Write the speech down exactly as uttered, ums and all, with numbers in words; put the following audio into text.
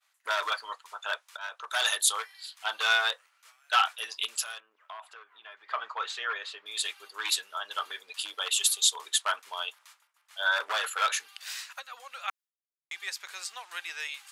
uh, working with propeller, uh, propeller head, sorry, and uh, that is in turn, after you know becoming quite serious in music with Reason, I ended up moving to Cubase just to sort of expand my uh, way of production. And I wonder, uh, Cubase, because it's not really the